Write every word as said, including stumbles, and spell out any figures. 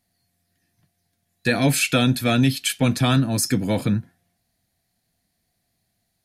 Der Aufstand war nicht spontan ausgebrochen.